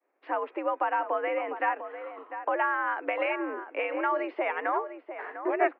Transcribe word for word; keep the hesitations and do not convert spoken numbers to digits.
exhaustivo para poder entrar. Hola, Belén, eh, una odisea, ¿no? Buenas